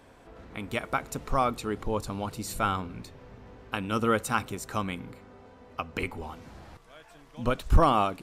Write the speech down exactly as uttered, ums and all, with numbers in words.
and get back to Prague to report on what he's found. Another attack is coming. A big one. But Prague